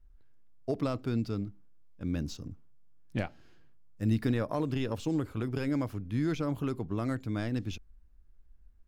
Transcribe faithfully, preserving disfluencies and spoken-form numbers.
oplaadpunten en mensen. Ja. En die kunnen jou alle drie afzonderlijk geluk brengen, maar voor duurzaam geluk op lange termijn heb je